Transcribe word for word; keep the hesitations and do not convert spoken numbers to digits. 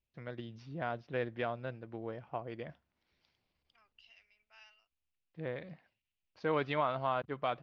什么里脊啊之类的比较嫩的部位好一点。OK，明白了。对，所以我今晚的话就把